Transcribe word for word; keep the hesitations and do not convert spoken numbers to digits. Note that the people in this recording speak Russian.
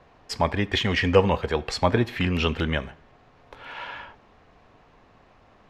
смотреть, точнее, очень давно хотел посмотреть фильм «Джентльмены».